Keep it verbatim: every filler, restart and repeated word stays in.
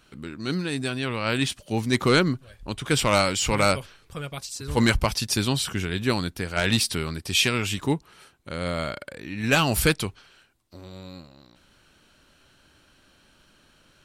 Même l'année dernière, le réalisme revenait quand même. Ouais. En tout cas, sur la, sur la première partie de saison. Première partie de saison, c'est ce que j'allais dire. On était réalistes, on était chirurgicaux. Euh, là, en fait, on...